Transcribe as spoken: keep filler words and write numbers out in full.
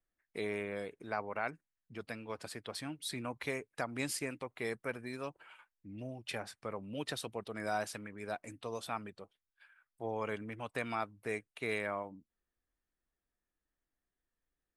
eh, laboral yo tengo esta situación, sino que también siento que he perdido muchas, pero muchas oportunidades en mi vida en todos ámbitos por el mismo tema de que um,